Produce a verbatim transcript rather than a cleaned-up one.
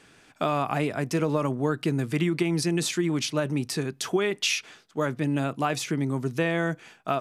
Uh, I, I did a lot of work in the video games industry, which led me to Twitch, where I've been uh, live streaming over there. Uh,